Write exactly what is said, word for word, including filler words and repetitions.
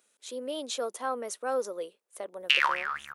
"She means she'll tell Miss Rosalie," said one of the girls.